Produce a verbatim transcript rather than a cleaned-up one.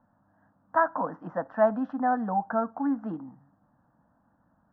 Tacos is a traditional local cuisine.